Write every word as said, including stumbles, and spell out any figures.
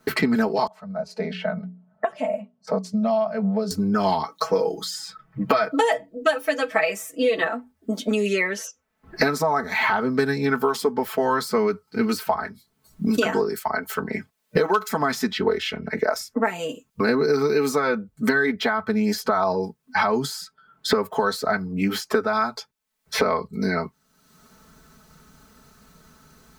fifteen minute walk from that station. Okay. So it's not, it was not close. But But but for the price, you know, New Year's. And it's not like I haven't been at Universal before, so it, it was fine. Yeah. Completely fine for me. It worked for my situation, I guess. Right. It, it, it was a very Japanese style house. So, of course, I'm used to that. So, you know.